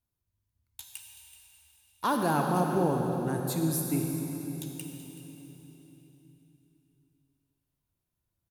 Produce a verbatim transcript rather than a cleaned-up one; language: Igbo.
A ga-agba bọọlụ na Tuzdee.